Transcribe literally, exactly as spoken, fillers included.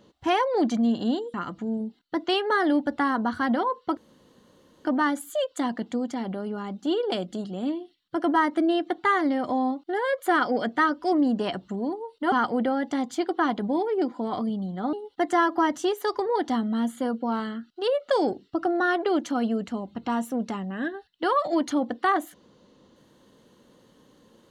แพ้หมูจนีอีกาบูปะเตมาลูปะตาบะคาโดปะกะบาสิจากะตูจาโดยัวดีเลดีเลปะกะบาตนีปะตะเลโอเลจาอูอตะกุมีเดอบูโนบาอูโดตาชิกะบาตะโบอยู่ขอออีนี่โนปะจากว่าชิสุกะมุตามาเซบวานี่ตุปะกะมาดุทออยู่ทอปะตาสุตานะโดอูทอปะตา